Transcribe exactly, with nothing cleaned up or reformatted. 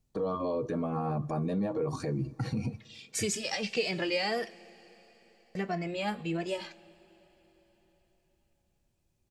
Otro tema pandemia, pero heavy. Sí, sí, es que en realidad la pandemia vi varias